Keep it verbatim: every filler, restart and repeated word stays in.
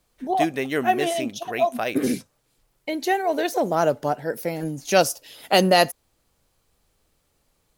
well, dude, then you're I missing mean, general, great fights. In general, there's a lot of butthurt fans just, and that's